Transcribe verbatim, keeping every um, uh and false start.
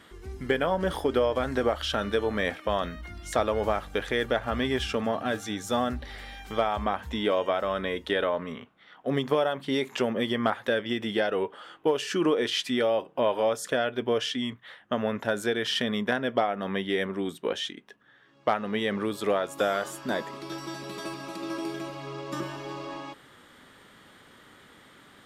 به نام خداوند بخشنده و مهربان. سلام و وقت بخیر به همه شما عزیزان و مهدی یاوران گرامی. امیدوارم که یک جمعه مهدوی دیگر رو با شور و اشتیاق آغاز کرده باشید و منتظر شنیدن برنامه امروز باشید. برنامه امروز رو از دست ندید.